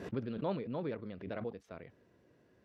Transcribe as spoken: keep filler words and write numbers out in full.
выдвинуть новые, новые аргументы и доработать старые.